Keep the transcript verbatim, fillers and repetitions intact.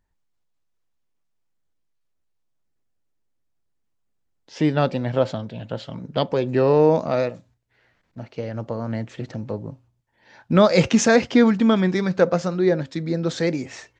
Sí, no, tienes razón, tienes razón. No, pues yo, a ver, no es que yo no pago Netflix tampoco. No, es que sabes que últimamente me está pasando y ya no estoy viendo series.